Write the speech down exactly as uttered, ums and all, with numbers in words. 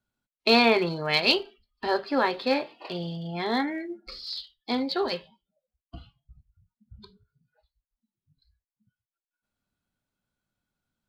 Anyway, I hope you like it and enjoy.